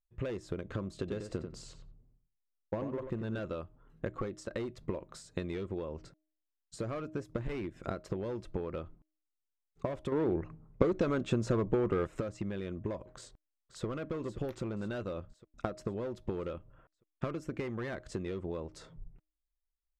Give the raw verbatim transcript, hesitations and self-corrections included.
place when it comes to distance. One block in the Nether equates to eight blocks in the overworld. So how does this behave at the world's border? After all, both dimensions have a border of thirty million blocks. So when I build a portal in the Nether at the world's border, how does the game react in the overworld?